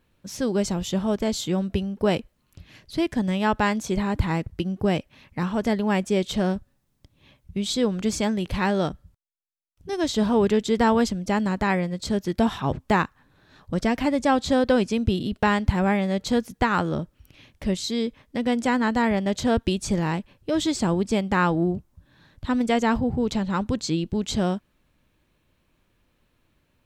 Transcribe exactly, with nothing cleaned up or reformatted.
四五个小时后再使用冰柜，所以可能要搬其他台冰柜，然后再另外借车。于是我们就先离开了。那个时候我就知道为什么加拿大人的车子都好大，我家开的轿车都已经比一般台湾人的车子大了，可是那跟加拿大人的车比起来又是小巫见大巫。他们家家户户常常不止一部车。